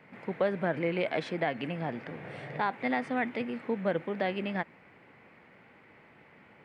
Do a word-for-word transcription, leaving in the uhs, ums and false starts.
खूपच भरलेले असे दागिने घालतो. तर आपल्याला असं वाटतं की खूप भरपूर दागिने घाल